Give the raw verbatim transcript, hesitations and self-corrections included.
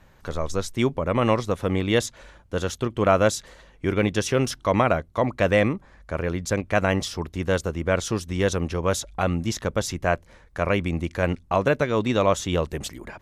casals d'estiu per a menors de famílies desestructurades i organitzacions com ara Com Quedem, que realitzen cada any sortides de diversos dies amb joves amb discapacitat que reivindiquen el dret a gaudir de l'oci i el temps lliure.